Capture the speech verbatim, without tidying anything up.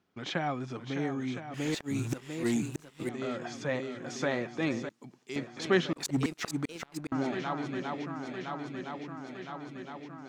a child is a very, very, very, very uh, sad, a sad thing. If, especially if you I wouldn't, I wouldn't, I wouldn't, I wouldn't, I wouldn't, I wouldn't, I wouldn't.